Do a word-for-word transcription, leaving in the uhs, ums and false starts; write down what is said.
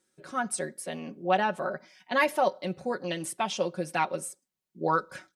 concerts and whatever. And I felt important and special because that was work